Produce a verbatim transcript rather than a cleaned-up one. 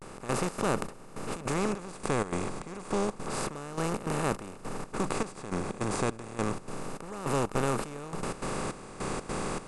As he slept, he dreamed of his fairy, beautiful, smiling, and happy, who kissed him and said to him, "Bravo, Pinocchio!"